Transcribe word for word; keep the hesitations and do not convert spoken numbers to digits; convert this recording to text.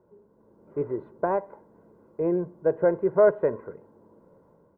It is back in the twenty-first century.